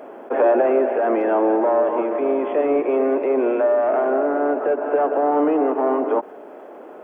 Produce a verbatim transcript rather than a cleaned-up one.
فليس من الله في شيء إلا أن تتقوا منهم